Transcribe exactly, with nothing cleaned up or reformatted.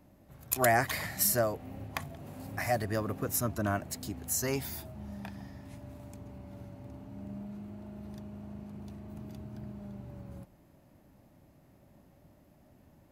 rack, so I had to be able to put something on it to keep it safe.